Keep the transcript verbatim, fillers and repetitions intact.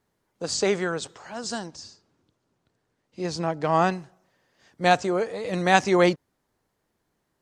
The Savior is present. He is not gone. Matthew in Matthew eight.